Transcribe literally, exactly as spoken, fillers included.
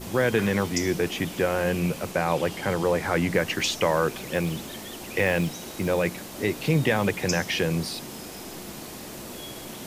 read an interview that you'd done about like kind of really how you got your start, and and you know like it came down to connections.